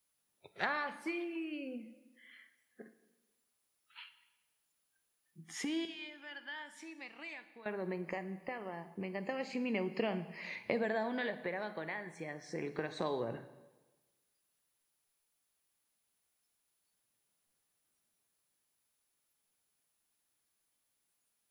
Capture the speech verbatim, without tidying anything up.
Ah, sí. Sí, es verdad, sí, me reacuerdo, me encantaba, me encantaba Jimmy Neutron. Es verdad, uno lo esperaba con ansias, el crossover.